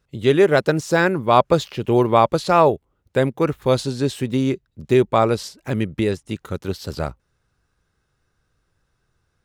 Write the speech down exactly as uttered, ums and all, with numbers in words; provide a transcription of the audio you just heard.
ییٚلہِ رتن سین واپس چتور واپس آو، تٔمۍ کوٚر فٲصلہٕ زِ سُہ دِیہِ دیوپالس امہِ بے عزتی خٲطرٕ سزا۔